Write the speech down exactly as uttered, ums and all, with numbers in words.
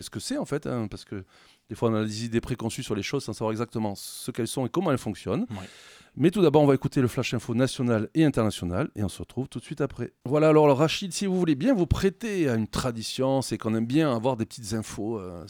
ce que c'est en fait, hein, parce que des fois on a des idées préconçues sur les choses sans savoir exactement ce qu'elles sont et comment elles fonctionnent. Ouais. Mais tout d'abord, on va écouter le Flash Info national et international et on se retrouve tout de suite après. Voilà, alors Rachid, si vous voulez bien vous prêter à une tradition, c'est qu'on aime bien avoir des petites infos euh,